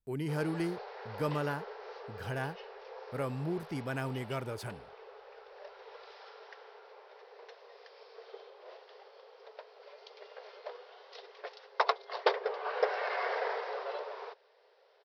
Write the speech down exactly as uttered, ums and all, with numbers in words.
उनीहरूले गमला, घडा र मूर्ति बनाउने गर्दछन्।